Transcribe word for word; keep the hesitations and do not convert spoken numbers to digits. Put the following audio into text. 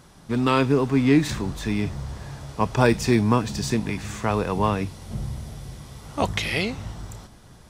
even know if it'll be useful to you. I paid too much to simply throw it away. Okay.